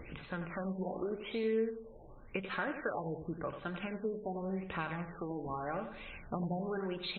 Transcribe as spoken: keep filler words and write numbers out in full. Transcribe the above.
Sometimes what we choose, it's hard for other people. Sometimes we've been in these patterns for a while, and then when we